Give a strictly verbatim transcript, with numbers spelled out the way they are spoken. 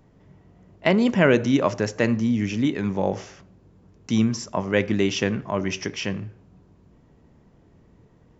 Any parody of the standee usually involve themes of regulation or restriction.